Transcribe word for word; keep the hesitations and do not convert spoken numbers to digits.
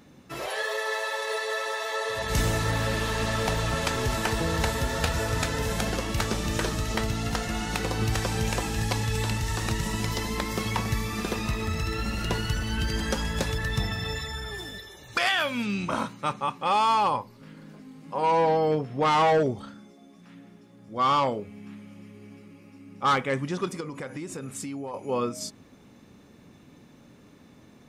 Oh, wow. Wow. Alright guys, we're just going to take a look at this and see what was